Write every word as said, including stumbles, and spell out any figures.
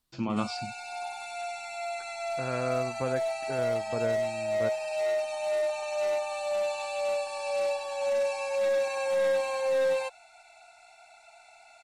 mal lassen. Äh, bei der, äh, bei dem, bei